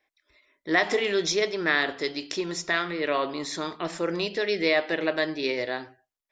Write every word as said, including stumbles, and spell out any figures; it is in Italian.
La trilogia di Marte di Kim Stanley Robinson ha fornito l'idea per la bandiera.